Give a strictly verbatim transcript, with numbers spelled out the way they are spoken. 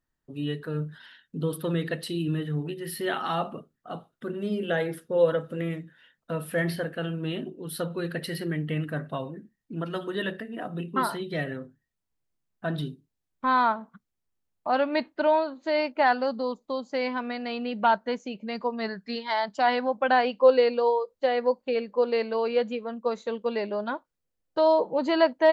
होगी, एक दोस्तों में एक अच्छी इमेज होगी, जिससे आप अपनी लाइफ को और अपने फ्रेंड सर्कल में उस सबको एक अच्छे से मेंटेन कर पाओगे। मतलब मुझे लगता है कि आप बिल्कुल हाँ। सही कह रहे हो। हाँ जी। हाँ, और मित्रों से कह लो, दोस्तों से हमें नई नई बातें सीखने को मिलती हैं, चाहे वो पढ़ाई को ले लो, चाहे वो खेल को ले लो, या जीवन कौशल को ले लो ना। तो मुझे लगता है